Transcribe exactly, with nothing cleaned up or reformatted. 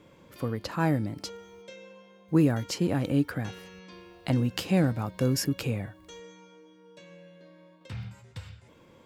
for retirement. We are T I A C R E F, and we care about those who care.